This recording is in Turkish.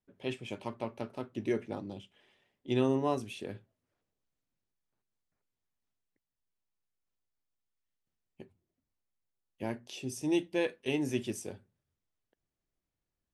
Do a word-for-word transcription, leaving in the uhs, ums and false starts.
Peş peşe tak tak tak tak gidiyor planlar. İnanılmaz bir şey. Ya kesinlikle en zekisi.